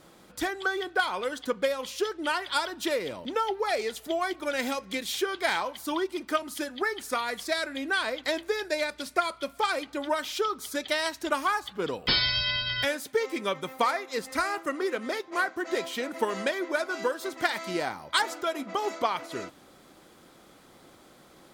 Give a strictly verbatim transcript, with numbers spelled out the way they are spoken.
ten million dollars to bail Suge Knight out of jail. No way is Floyd going to help get Suge out so he can come sit ringside Saturday night, and then they have to stop the fight to rush Suge's sick ass to the hospital. And speaking of the fight, it's time for me to make my prediction for Mayweather versus Pacquiao. I studied both boxers.